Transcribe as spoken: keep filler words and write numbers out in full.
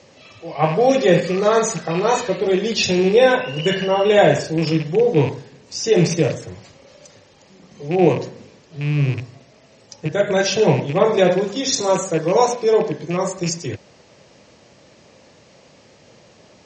о Боге, о финансах, о нас, который лично меня вдохновляет служить Богу всем сердцем. Вот. Итак, начнем. Евангелие от Луки, шестнадцатая глава, с первого по пятнадцатый стих.